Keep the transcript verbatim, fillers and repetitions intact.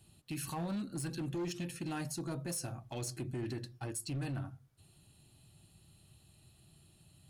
Die Frauen sind im Durchschnitt vielleicht sogar besser ausgebildet als die Männer.